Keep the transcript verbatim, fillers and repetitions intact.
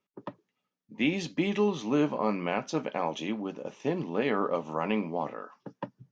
These beetles live on mats of algae with a thin layer of running water.